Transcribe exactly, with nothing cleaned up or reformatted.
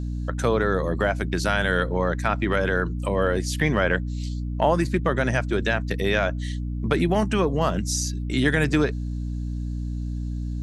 or coder or a graphic designer or a copywriter or a screenwriter. All these people are going to have to adapt to A I, but you won't do it once. You're going to do it